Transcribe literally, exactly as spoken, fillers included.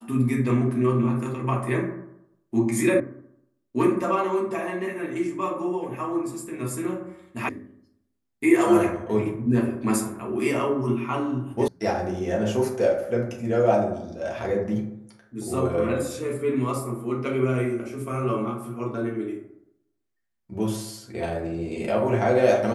محدود جدا، ممكن يقعد معاك ثلاث اربع ايام. والجزيره، وانت بقى انا وانت علينا ان احنا نعيش بقى جوه ونحاول نسيستم نفسنا لحاجه. ايه اول حاجه اه قول تيجي في لي. دماغك مثلا، او ايه اول حل بص، يعني انا شفت افلام كتير قوي عن الحاجات دي. بالظبط؟ انا لسه شايف فيلم اصلا، فقلت اجي بقى ايه اشوف انا لو معاك في الحوار ده هنعمل ايه. وبص، يعني اول حاجه احنا